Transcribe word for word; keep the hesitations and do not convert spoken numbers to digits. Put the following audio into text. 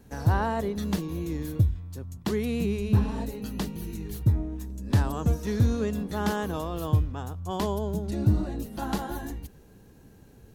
Now I didn't need you to breathe. I didn't need you. Now I'm doing fine all on my own. Doing fine.